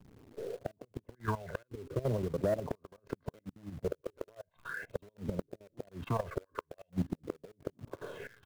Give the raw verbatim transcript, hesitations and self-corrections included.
fifty-three-year-old Bradley Conley of Atlanta Court of Arrested for M D, as well as an Senate County Sheriff's Warrant for violence.